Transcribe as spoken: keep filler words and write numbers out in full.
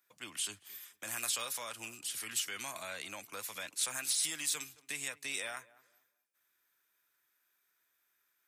oplevelse. Men han har sørget for, at hun selvfølgelig svømmer og er enormt glad for vand. Så han siger ligesom, det her, det er